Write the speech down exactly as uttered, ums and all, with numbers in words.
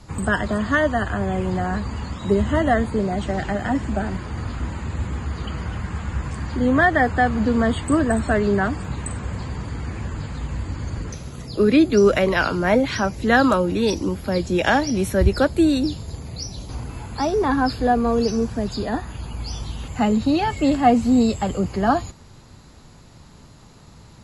بعد هذا علينا بالحذر في نشر الأخبار. لماذا تبدو مشغولة فرينا؟ أريد أن أعمل حفلة مولد مفاجئة لصديقتي. أين حفلة مولد مفاجئة؟ هل هي في هذه العطلة؟